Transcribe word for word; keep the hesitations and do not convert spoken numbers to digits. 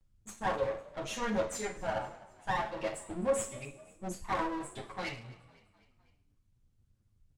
Father, I'm sure that your fight against the Muslims was always declining.